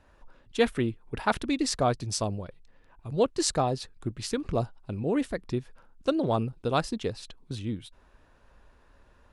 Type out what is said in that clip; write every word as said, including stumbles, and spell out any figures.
Geoffrey would have to be disguised in some way, and what disguise could be simpler and more effective than the one that I suggest was used?